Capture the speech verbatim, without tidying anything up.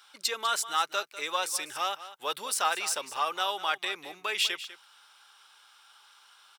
જેમાં સ્નાતક એવા સિન્હા વધુ સારી સંભાવનાઓ માટે મુંબઈ શિફ્ટ